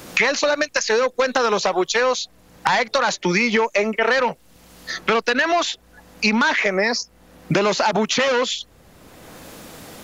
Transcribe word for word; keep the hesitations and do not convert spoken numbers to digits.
que él solamente se dio cuenta de los abucheos a Héctor Astudillo en Guerrero. Pero tenemos imágenes de los abucheos